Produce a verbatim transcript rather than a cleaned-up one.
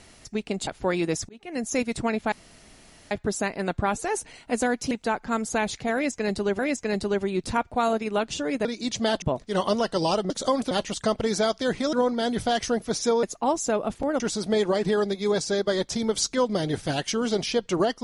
we can chat for you this weekend and save you twenty-five percent in the process, as R T dot com slash carry is going to deliver is going to deliver you top quality luxury that each mattress, you know, unlike a lot of owned mattress companies out there, he'll their own manufacturing facility. It's also affordable. Mattress is made right here in the U S A by a team of skilled manufacturers and shipped directly